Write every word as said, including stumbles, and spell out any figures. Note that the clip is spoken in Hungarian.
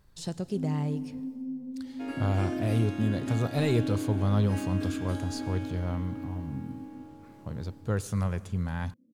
Satok idáig? Eljutni, az elejétől fogva nagyon fontos volt az, hogy, hogy ez a personality match,